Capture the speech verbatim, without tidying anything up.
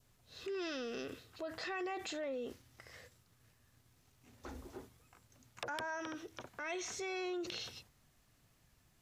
Hmm, what kind of drink? Um, I think